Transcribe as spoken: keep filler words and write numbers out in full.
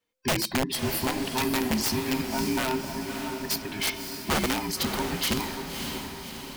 These groups were formed on the Museum and Man expedition, with lines to correction.